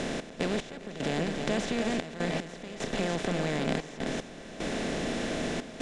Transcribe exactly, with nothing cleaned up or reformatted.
It was Shepard again, dustier than ever, his face pale from weariness.